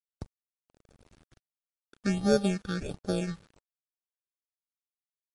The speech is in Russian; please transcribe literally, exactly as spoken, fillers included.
Беленькая, что ли?